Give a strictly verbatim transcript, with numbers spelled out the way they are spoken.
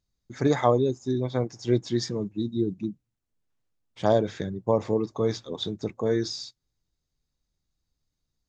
الفريق حواليه تبتدي مثلا تتريد تريسي مدريدي وتجيب مش عارف يعني باور فورورد كويس او سنتر كويس.